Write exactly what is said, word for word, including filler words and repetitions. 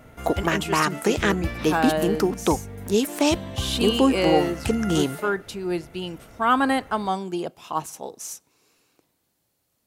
Cuộc bàn đàm với anh để biết những thủ tục, giấy phép, những vui buồn, kinh nghiệm.